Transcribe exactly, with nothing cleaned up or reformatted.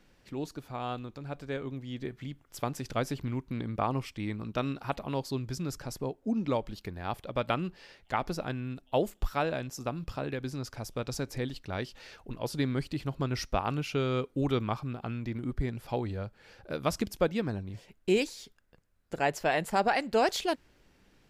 losgefahren und dann hatte der irgendwie, der blieb zwanzig, dreißig Minuten im Bahnhof stehen und dann hat auch noch so ein Business-Casper unglaublich genervt, aber dann gab es einen Aufprall, einen Zusammenprall der Business-Casper, das erzähle ich gleich und außerdem möchte ich nochmal eine spanische Ode machen an den Ö P N V hier. Äh, was gibt's bei dir, Melanie? Ich, drei zwei eins, habe ein Deutschland.